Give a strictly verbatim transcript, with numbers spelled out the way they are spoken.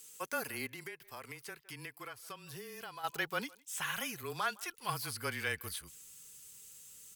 त readymade furniture किन्ने कुरा सम्झेर मात्रै पनि साह्रै रोमाञ्चित महसुस गरिरहेको छु।